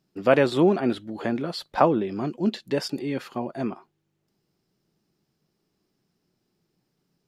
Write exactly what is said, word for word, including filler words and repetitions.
war der Sohn eines Buchhändlers, Paul Lehmann, und dessen Ehefrau Emma.